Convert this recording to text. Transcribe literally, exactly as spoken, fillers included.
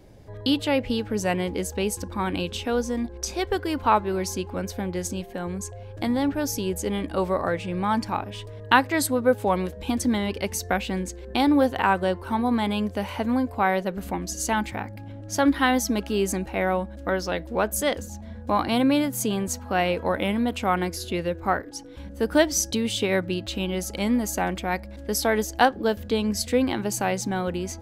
Each I P presented is based upon a chosen, typically popular sequence from Disney films, and then proceeds in an overarching montage. Actors would perform with pantomimic expressions and with ad-lib complementing the heavenly choir that performs the soundtrack. Sometimes Mickey is in peril, or is like, "What's this?" while animated scenes play or animatronics do their parts. The clips do share beat changes in the soundtrack that start as uplifting, string-emphasized melodies